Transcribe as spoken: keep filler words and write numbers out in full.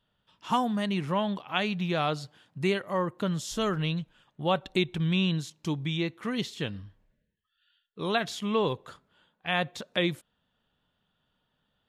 How many wrong ideas there are concerning what it means to be a Christian. Let's look at a